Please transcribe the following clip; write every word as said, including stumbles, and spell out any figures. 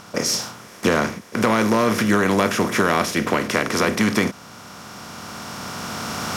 Yeah. Though I love your intellectual curiosity point, Ken, because I do think